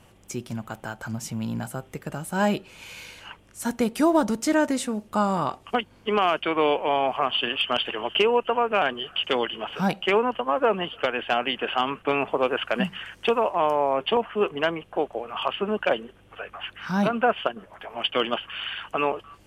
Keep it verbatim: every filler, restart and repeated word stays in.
地域の方楽しみになさってください。さて今日はどちらでしょうか。はい、今ちょうどお話ししましたけども、京王多摩川に来ております。はい、京王の多摩川の駅からですね、歩いてさんぷんほどですかね、うん、ちょうど調布南高校の蓮向かいにございます。はい、神田さんにお邪魔しております。あの